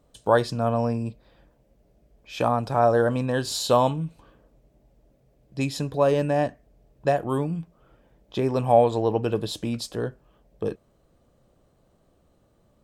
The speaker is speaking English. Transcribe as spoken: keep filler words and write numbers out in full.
Bryce Nunnally, Sean Tyler. I mean, there's some decent play in that that room. Jalen Hall is a little bit of a speedster, but